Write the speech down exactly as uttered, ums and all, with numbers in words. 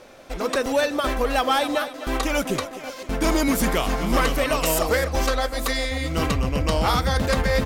No te duermas con la vaina. ¿Qué lo que? Dame música. Mal veloso. Me puse la bici. No, no, no, no, no. Hágate